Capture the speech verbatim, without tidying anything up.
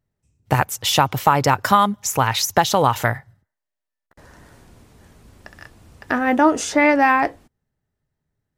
That's shopify.com slash special offer. I don't share that